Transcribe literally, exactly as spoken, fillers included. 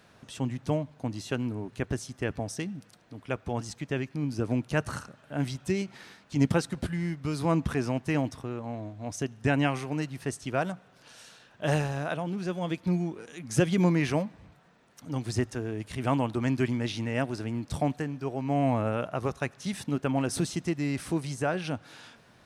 La du temps conditionne nos capacités à penser. Donc là, pour en discuter avec nous, nous avons quatre invités qui n'est presque plus besoin de présenter entre, en, en cette dernière journée du festival. Euh, alors nous avons avec nous Xavier Mauméjean. Donc vous êtes euh, écrivain dans le domaine de l'imaginaire. Vous avez une trentaine de romans euh, à votre actif, notamment La Société des faux visages,